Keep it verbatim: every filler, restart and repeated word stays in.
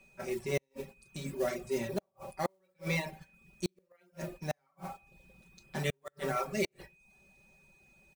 and then eat right then. No, I would recommend eating right now and then working out later.